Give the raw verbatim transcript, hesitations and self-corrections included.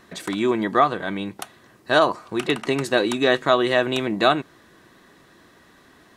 It's for you and your brother. I mean, hell, we did things that you guys probably haven't even done.